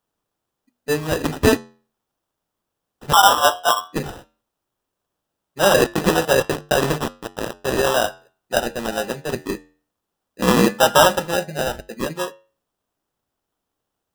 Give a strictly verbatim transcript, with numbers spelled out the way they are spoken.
la recomendación que